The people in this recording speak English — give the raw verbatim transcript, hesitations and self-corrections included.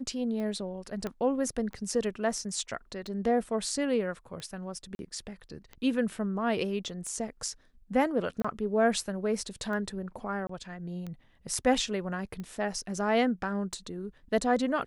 seventeen years old and have always been considered less instructed and therefore sillier, of course, than was to be expected, even from my age and sex, then will it not be worse than a waste of time to inquire what I mean, especially when I confess, as I am bound to do, that I do not